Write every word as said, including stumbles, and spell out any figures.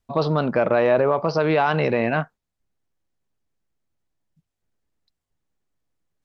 वापस मन कर रहा है यार, ये वापस अभी आ नहीं रहे हैं ना।